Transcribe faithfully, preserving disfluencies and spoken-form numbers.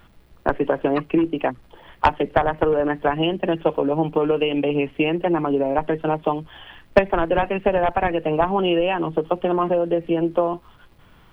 La situación es crítica. Afecta la salud de nuestra gente. Nuestro pueblo es un pueblo de envejecientes. La mayoría de las personas son personas de la tercera edad. Para que tengas una idea, nosotros tenemos alrededor de ciento